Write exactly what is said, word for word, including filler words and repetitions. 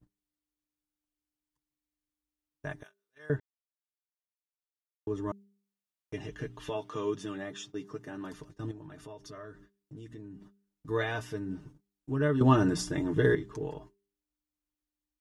That got there. Was running. I can hit click fault codes and actually click on my tell me what my faults are, and you can graph and whatever you want on this thing. Very cool.